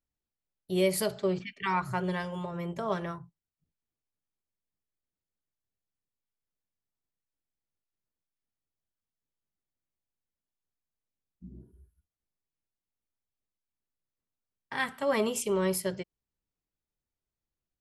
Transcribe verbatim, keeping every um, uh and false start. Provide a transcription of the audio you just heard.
¿Y de eso estuviste trabajando en algún momento o no? Ah, está buenísimo eso. te-